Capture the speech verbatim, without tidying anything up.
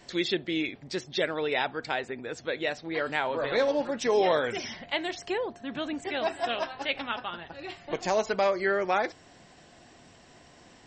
we should be just generally advertising this, but yes, we are now available, available for chores. Yes. And they're skilled. They're building skills, so take them up on it. But tell us about your live